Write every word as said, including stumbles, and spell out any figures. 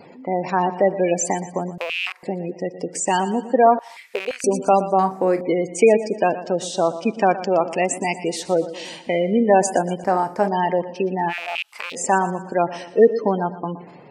Tehát ebből a szempontból könnyítettük számukra. Bízunk abban, hogy céltudatosak, kitartóak lesznek, és hogy mindazt, amit a tanárok kínálnak számukra öt hónapon